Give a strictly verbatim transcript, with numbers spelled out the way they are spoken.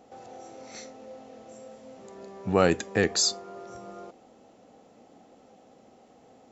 вайт экс